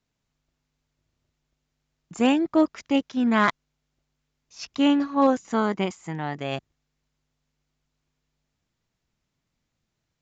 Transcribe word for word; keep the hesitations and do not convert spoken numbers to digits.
全国的な試験放送ですので、